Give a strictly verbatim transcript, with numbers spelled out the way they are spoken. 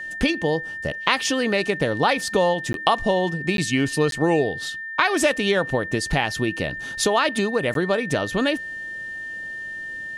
People that actually make it their life's goal to uphold these useless rules. I was at the airport this past weekend, so I do what everybody does when they